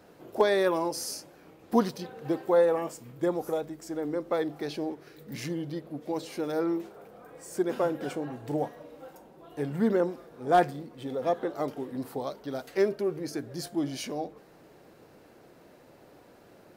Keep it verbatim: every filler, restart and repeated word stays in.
cohérence politique, de cohérence démocratique. Ce n'est même pas une question juridique ou constitutionnelle, ce n'est pas une question de droit. Et lui-même l'a dit, je le rappelle encore une fois, qu'il a introduit cette disposition